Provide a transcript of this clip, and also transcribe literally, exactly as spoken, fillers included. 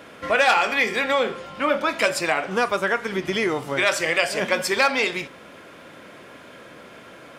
Pará, Andrés, no, no, no me puedes cancelar. No, para sacarte el vitiligo fue. Gracias, gracias. Cancelame el vitiligo.